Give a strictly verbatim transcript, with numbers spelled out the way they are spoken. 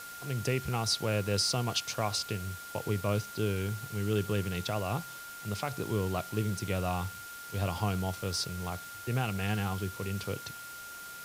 something deep in us where there's so much trust in what we both do, and we really believe in each other. And the fact that we were like living together, we had a home office, and like the amount of man hours we put into it to